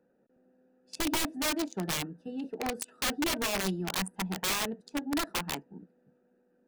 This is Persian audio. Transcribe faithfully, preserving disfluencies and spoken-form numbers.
شگفت‌زده شدم که یک عذرخواهی واقعی و از ته قلب چگونه خواهد بود.